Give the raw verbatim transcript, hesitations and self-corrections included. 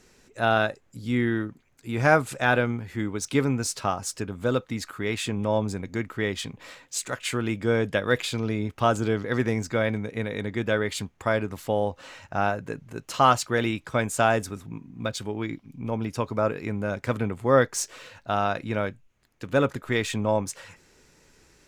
uh, you you have Adam, who was given this task to develop these creation norms in a good creation, structurally good, directionally positive, everything's going in the, in, a, in a good direction prior to the fall. Uh, the, the task really coincides with much of what we normally talk about in the Covenant of Works, uh, you know, develop the creation norms.